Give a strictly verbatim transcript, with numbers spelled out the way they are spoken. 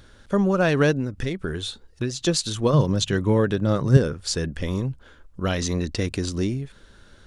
"From what I read in the papers, it is just as well Mister Gore did not live," said Payne, rising to take his leave.